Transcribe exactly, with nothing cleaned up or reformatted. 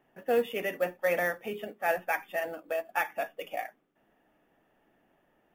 associated with greater patient satisfaction with access to care.